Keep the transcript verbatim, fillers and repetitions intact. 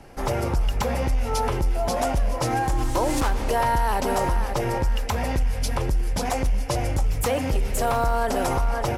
Oh my God, oh. Take it all, oh.